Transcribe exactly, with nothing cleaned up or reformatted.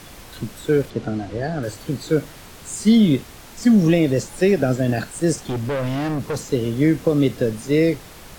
structure qui est en arrière. La structure, si, si vous voulez investir dans un artiste qui est bohème, pas sérieux, pas méthodique,